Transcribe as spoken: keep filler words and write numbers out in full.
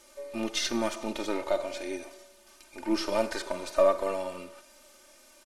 muchísimos más puntos de los que ha conseguido. Incluso antes, cuando estaba con,